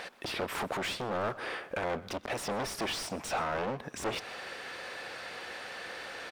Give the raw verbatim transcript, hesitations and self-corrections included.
ich glaube Fukushima, äh, die pessimistischsten Zahlen,